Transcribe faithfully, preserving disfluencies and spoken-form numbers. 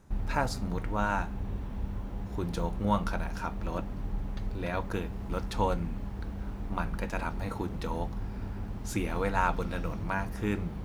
ถ้าสมมุติว่าคุณโจ๊กง่วงขณะขับรถแล้วเกิดรถชนมันก็จะทำให้คุณโจ๊กเสียเวลาบนถนนมากขึ้น